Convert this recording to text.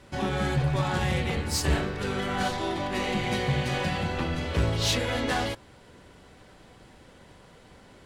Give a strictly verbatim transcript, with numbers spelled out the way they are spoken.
Work quite inseparable pair. Sure enough.